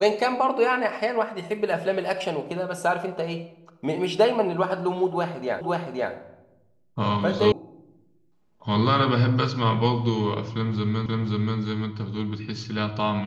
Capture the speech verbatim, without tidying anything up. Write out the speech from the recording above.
وان كان برضو يعني احيانا واحد يحب الافلام الاكشن وكده، بس عارف انت ايه، م- مش دايما الواحد له مود واحد يعني واحد يعني. اه فانت بالظبط. ايه؟ والله أنا بحب أسمع برضه أفلام زمان زمان زي ما أنت بتقول، بتحس ليها طعم